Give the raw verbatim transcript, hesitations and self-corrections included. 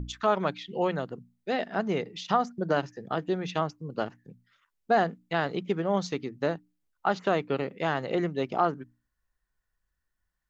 çıkarmak için oynadım. Ve hani şans mı dersin, acemi şanslı mı dersin? Ben yani iki bin on sekizde aşağı yukarı yani elimdeki az bir